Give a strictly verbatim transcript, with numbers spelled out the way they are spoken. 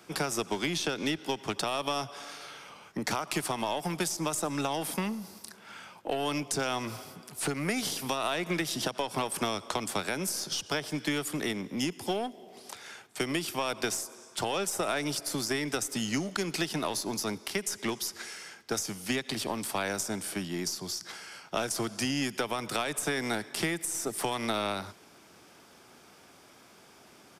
Saporizhzhia, Dnipro, Poltawa. In Kharkiv haben wir auch ein bisschen was am Laufen. Und ähm, für mich war eigentlich, ich habe auch auf einer Konferenz sprechen dürfen in Dnipro. Für mich war das Tollste eigentlich zu sehen, dass die Jugendlichen aus unseren Kids-Clubs, dass sie wirklich on fire sind für Jesus. Also die, da waren dreizehn Kids von äh,